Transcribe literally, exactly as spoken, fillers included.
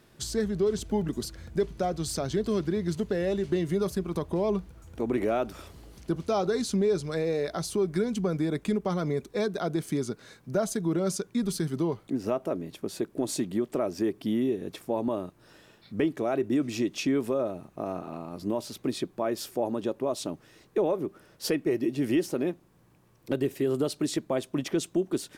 Servidores públicos. Deputado Sargento Rodrigues, do P L, bem-vindo ao Sem Protocolo. Muito obrigado. Deputado, é isso mesmo? É, a sua grande bandeira aqui no Parlamento é a defesa da segurança e do servidor? Exatamente. Você conseguiu trazer aqui de forma bem clara e bem objetiva a, as nossas principais formas de atuação. E, óbvio, sem perder de vista, né, a defesa das principais políticas públicas,